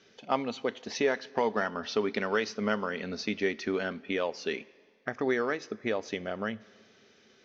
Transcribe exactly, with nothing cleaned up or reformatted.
I'm going to switch to C X Programmer so we can erase the memory in the C J two M P L C. After we erase the P L C memory,